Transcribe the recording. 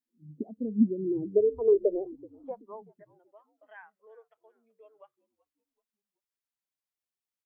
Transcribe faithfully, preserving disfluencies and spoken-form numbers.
ci approvisionnement ba nga xamante ne ceeb boobu dem na ba raar loolu taxoon ñu doon wax